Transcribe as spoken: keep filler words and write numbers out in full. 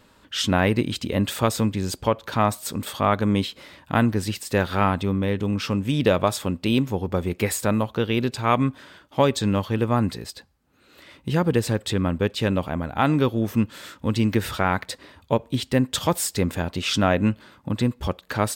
schneide ich die Endfassung dieses Podcasts und frage mich angesichts der Radiomeldungen schon wieder, was von dem, worüber wir gestern noch geredet haben, heute noch relevant ist. Ich habe deshalb Tilman Böttcher noch einmal angerufen und ihn gefragt, ob ich denn trotzdem fertig schneiden und den Podcast